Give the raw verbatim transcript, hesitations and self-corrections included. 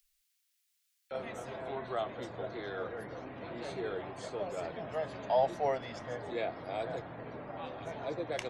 Foreground people here, he's here, you've still got all four of these things. Yeah, I think I think I can